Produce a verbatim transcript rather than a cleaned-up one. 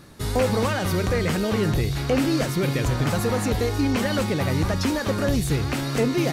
O probar la suerte del lejano oriente. Envía suerte al setenta cero siete y mira lo que la galleta china te predice. Envía